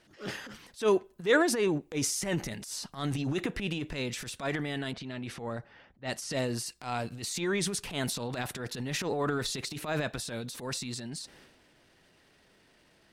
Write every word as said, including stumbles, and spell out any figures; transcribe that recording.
So there is a, a sentence on the Wikipedia page for Spider-Man nineteen ninety-four that says uh, the series was canceled after its initial order of sixty-five episodes, four seasons.